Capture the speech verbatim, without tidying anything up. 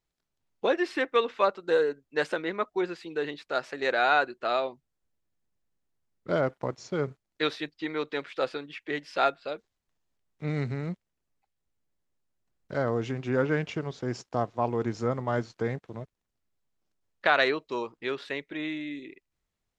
Pode ser pelo fato de- dessa mesma coisa, assim, da gente estar acelerado e tal. É, pode ser. Eu sinto que meu tempo está sendo desperdiçado, sabe? Uhum. É, hoje em dia a gente não sei se está valorizando mais o tempo, né? Cara, eu tô. Eu sempre.